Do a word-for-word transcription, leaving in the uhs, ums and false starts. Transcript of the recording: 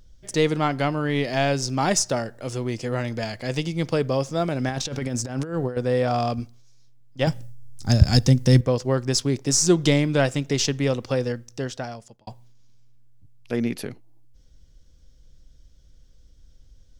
It's David Montgomery as my start of the week at running back. I think you can play both of them in a matchup against Denver where they, um, yeah, I, I think they both work this week. This is a game that I think they should be able to play their, their style of football. They need to.